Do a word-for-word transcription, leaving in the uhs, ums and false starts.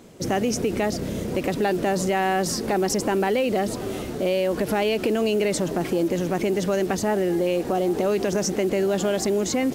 Estadísticas de que as plantas e as camas están baleiras, eh, o que fai é que non ingresa os pacientes. Os pacientes poden pasar de cuarenta e oito hasta setenta e dúas horas en urxencia.